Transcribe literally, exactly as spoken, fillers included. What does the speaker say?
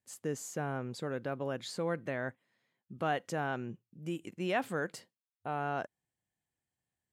it's this um, sort of double-edged sword there. But um, the the effort uh,